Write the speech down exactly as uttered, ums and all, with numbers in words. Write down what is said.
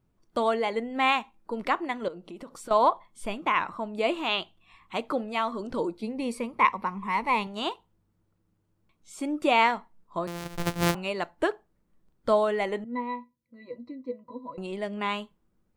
Tôi là Linh Ma, cung cấp năng lượng kỹ thuật số, sáng tạo không giới hạn. Hãy cùng nhau hưởng thụ chuyến đi sáng tạo văn hóa vàng nhé. Xin chào, hội nghị ngay lập tức. Tôi là Linh Ma, người dẫn chương trình của hội nghị lần này.